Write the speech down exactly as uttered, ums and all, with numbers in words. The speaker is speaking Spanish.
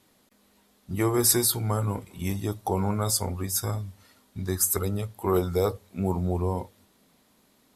yo besé su mano , y ella con una sonrisa de extraña crueldad murmuró :